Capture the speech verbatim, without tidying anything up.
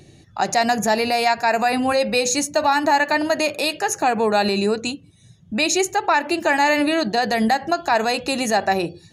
अचानक झालेल्या या कारवाईमुळे बेशिस्त वाहनधारकांमध्ये एकच खळबळ उडालेली होती। बेशिस्त पार्किंग करणाऱ्यांविरुद्ध दंडात्मक कारवाई केली जात आहे।